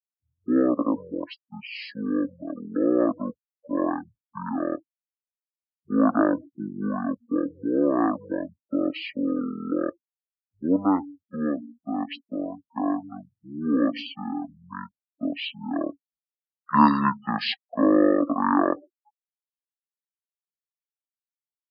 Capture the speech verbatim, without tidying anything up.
varmasti Suomen laadukkaimpia. Voidaan puhua jopa maailman tasolla. Monet tuotteista on käynyt vuosien mittaisia kehityskaaria.